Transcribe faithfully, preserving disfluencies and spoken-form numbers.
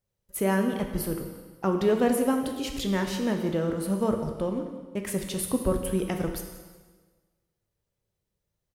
Speciální epizodu. Audioverzi vám totiž přinášíme video rozhovor o tom, jak se v Česku porcují evropské